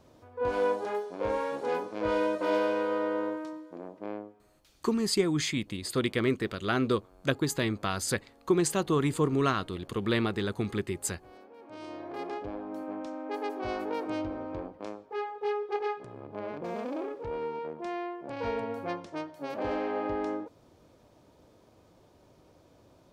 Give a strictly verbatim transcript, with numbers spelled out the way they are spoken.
Come si è usciti, storicamente parlando, da questa impasse? Come è stato riformulato il problema della completezza?